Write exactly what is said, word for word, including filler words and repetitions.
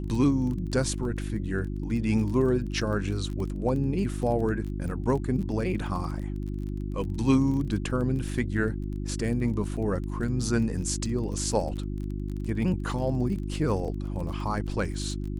blue, desperate figure leading lurid charges with one knee forward and a broken blade high. A blue, determined figure standing before a crimson and steel assault, getting calmly killed on a high place